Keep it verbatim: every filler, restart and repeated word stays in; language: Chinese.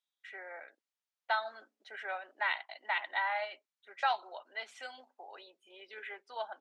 是当就是奶奶奶就照顾我们的辛苦，以及就是做很